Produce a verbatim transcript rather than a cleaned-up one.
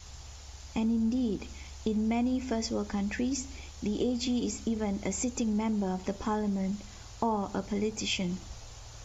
And indeed, in many first world countries, the A G is even a sitting member of the parliament or a politician.